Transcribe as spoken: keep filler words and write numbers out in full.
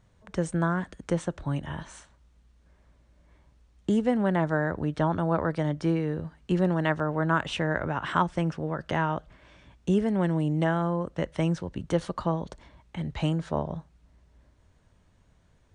does not disappoint us. Even whenever we don't know what we're going to do, even whenever we're not sure about how things will work out, even when we know that things will be difficult and painful,